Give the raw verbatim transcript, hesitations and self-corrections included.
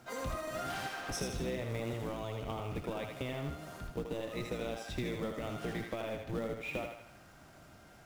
So today I'm mainly rolling on the Glide Cam with the A seven S two Rokinon thirty-five Road shot